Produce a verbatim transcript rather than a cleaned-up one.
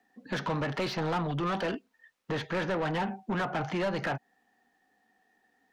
es converteix en l'amo d'un hotel després de guanyar una partida de cartes.